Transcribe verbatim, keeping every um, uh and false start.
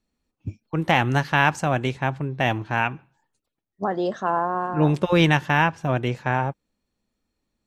คุณแต้มนะครับสวัสดีครับคุณแต้มครับสวัสดีค่ลุงะตุ้ยนะครับสวัสดีครับ